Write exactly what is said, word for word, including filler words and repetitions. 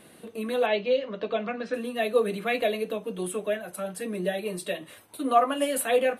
Email आएंगे, मतलब conformation link आएगा, वेरीफाई कर लेंगे तो आपको दो सौ कॉइन आसान से मिल जाएगा इंस्टेंट। तो नॉर्मल है साइड यार,